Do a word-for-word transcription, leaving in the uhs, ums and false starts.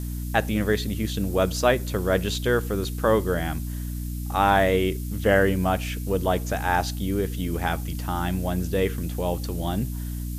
at the University of Houston website to register for this program, I very much would like to ask you if you have the time Wednesday from twelve to one